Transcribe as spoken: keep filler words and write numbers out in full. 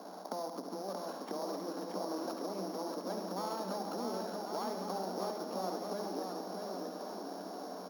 Across the floor, Charlie here's the Charlie left wing, goes the baseline, no good. Right goes left to try to change it.